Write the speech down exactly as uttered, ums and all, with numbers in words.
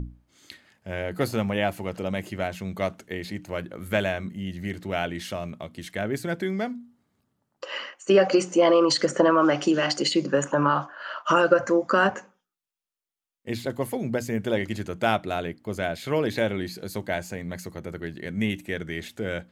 Köszönöm, hogy elfogadtad a meghívásunkat, és itt vagy velem így virtuálisan a kis kávészünetünkben. Szia Krisztián, én is köszönöm a meghívást, és üdvözlöm a hallgatókat. És akkor fogunk beszélni tényleg egy kicsit a táplálékozásról, és erről is szokás szerint megszokhattatok, hogy négy kérdést